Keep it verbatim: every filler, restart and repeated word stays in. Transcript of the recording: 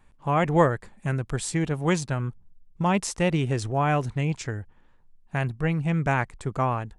Hard work and the pursuit of wisdom might steady his wild nature and bring him back to God.